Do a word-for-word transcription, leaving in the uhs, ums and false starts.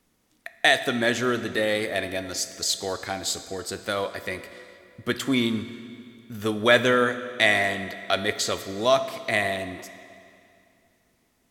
At the measure of the day, and again, the, the score kind of supports it though, I think between the weather and a mix of luck and